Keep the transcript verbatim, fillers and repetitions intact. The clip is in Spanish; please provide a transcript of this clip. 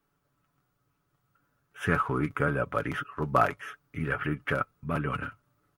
Se adjudica la París-Roubaix y la Flecha Valona.